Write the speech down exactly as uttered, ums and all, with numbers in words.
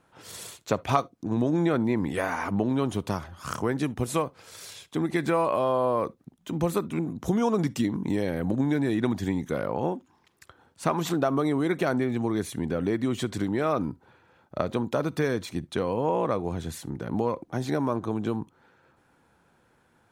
자, 박목련님, 야, 목련 좋다. 아, 왠지 벌써 좀 이렇게 저, 어, 좀 벌써 좀 봄이 오는 느낌. 예, 목련이의 이름을 들으니까요. 사무실 난방이 왜 이렇게 안 되는지 모르겠습니다. 라디오쇼 들으면 아, 좀 따뜻해지겠죠? 라고 하셨습니다. 뭐, 한 시간만큼은 좀